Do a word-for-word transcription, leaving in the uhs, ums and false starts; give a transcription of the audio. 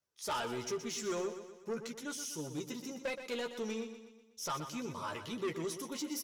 चावेच्यो पिशव्यो, पूण कितल्यो सोबीत रितीन पॅक केल्यात तुमी. सामकी म्हारगी भेटवस्तू कशी दिसता.